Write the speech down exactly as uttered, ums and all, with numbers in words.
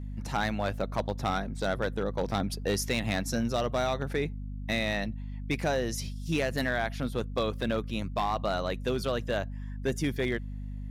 time with a couple times, I've read through a couple times, is Stan Hansen's autobiography. And because he has interactions with both Inoki and Baba, like those are like the, the two figures